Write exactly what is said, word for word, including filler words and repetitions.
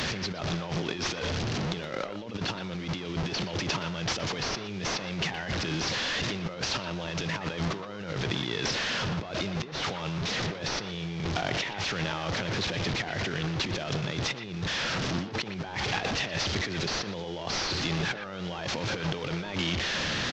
things about the novel is that, you know, a lot of the time when we deal with this multi-timeline stuff, we're seeing the same characters in both timelines and how they've grown over the years. But in this one, we're seeing uh, Catherine, our kind of perspective character in two thousand eighteen, looking back at Tess because of a similar loss in her own life of her daughter Maggie,